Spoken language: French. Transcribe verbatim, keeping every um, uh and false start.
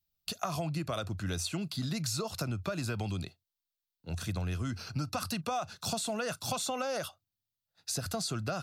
harangué par la population qui l'exhorte à ne pas les abandonner. On crie dans les rues « Ne partez pas, crosse en l'air, crosse en l'air !» Certains soldats